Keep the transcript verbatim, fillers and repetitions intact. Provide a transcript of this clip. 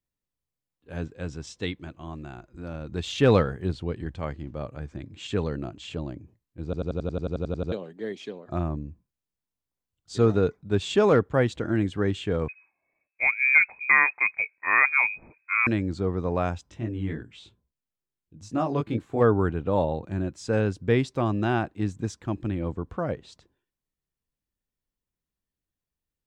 as as a statement on that. The the Schiller is what you're talking about, I think. Schiller, not Schilling. Is that, that, that, that, that, that, that Schiller, Gary Schiller. Um, so yeah. the, the Schiller price to earnings ratio earnings over the last ten years. It's not looking forward at all, and it says, based on that, is this company overpriced?